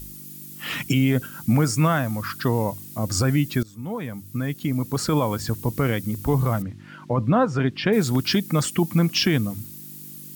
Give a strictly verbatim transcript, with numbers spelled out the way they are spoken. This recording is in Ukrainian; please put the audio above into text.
І ми знаємо, що в завіті з Ноєм, на який ми посилалися в попередній програмі, одна з речей звучить наступним чином.